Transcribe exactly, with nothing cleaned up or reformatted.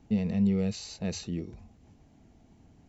in N U S S U.